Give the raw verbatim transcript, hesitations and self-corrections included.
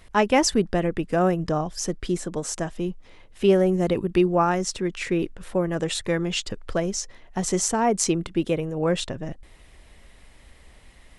"I guess we'd better be going, Dolph," said peaceable Stuffy, feeling that it would be wise to retreat before another skirmish took place, as his side seemed to be getting the worst of it.